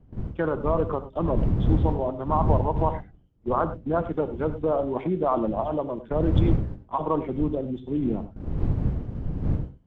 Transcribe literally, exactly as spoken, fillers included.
كانت بارقة أمل، خصوصا وأن معبر رفح يعد نافذة غزة الوحيدة على العالم الخارجي عبر الحدود المصرية.